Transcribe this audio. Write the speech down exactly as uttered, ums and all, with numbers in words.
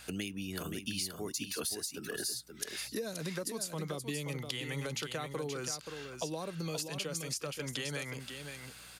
maybe, you know, the esports ecosystem is. Yeah, and I think that's yeah, what's fun about being in gaming venture capital is a lot of the most interesting stuff in gaming